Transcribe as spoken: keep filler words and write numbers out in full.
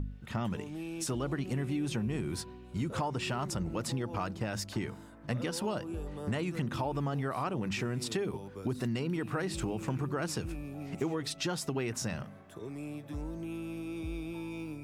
Comedy, celebrity interviews, or news, you call the shots on what's in your podcast queue. And guess what? Now you can call them on your auto insurance too with the Name Your Price tool from Progressive. It works just the way it sounds.